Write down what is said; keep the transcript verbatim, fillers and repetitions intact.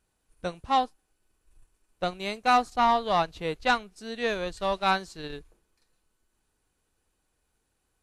等泡等年糕稍软且酱汁略为收干时，